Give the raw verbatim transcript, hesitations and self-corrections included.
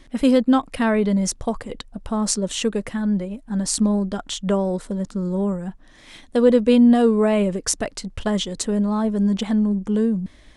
If he had not carried in his pocket a parcel of sugar candy and a small Dutch doll for little Laura, there would have been no ray of expected pleasure to enliven the general gloom.